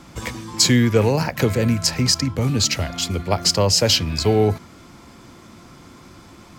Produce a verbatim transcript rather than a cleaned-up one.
to the lack of any tasty bonus tracks from the Black Star sessions, or